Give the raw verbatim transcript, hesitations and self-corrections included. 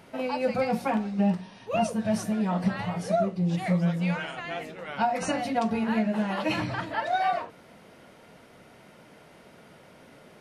You, you bring a friend, uh, that's the best thing y'all could possibly do for me. Uh, except, you know, being here tonight.